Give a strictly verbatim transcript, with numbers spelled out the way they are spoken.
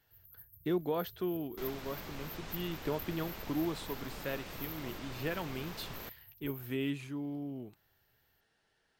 Eu gosto, eu gosto muito de ter uma opinião crua sobre série e filme, e geralmente eu vejo